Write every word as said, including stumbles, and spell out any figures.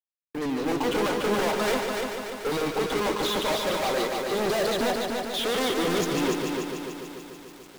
من كتر ما الفيلم واقعي ومن كتر ما قصته اثرت عليا. الفيلم ده اسمه سوري الميس دي.